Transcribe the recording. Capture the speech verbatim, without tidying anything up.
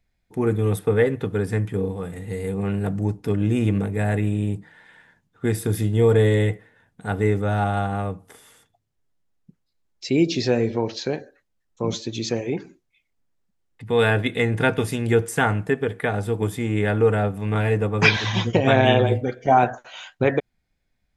Oppure di uno spavento, per esempio, eh, la butto lì, magari questo signore aveva... Sì, ci sei forse? Forse ci sei? Tipo è arri- è entrato singhiozzante per caso, così allora magari dopo aver mangiato il Eh, l'hai panino. beccato. L'hai